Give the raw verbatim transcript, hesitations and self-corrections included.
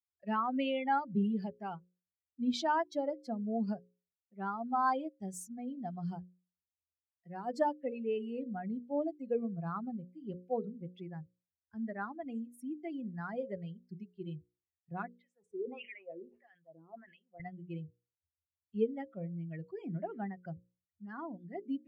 ராமேணா பீஹதா நிஷாச்சர சமூக ராமாய தஸ்மை நமஹ. ராஜாக்களிலேயே மணி போல திகழும் ராமனுக்கு எப்போதும் வெற்றிதான். அந்த ராமனை, சீதையின் நாயகனை துதிக்கிறேன். ராட்சச சேனைகளை அழித்த அந்த ராமனை வணங்குகிறேன். எல்லா குழந்தைங்களுக்கும் என்னோட வணக்கம். நான் உங்க தீப